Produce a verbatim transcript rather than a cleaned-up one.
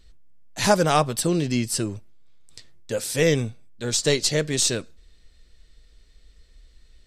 having an opportunity to defend their state championship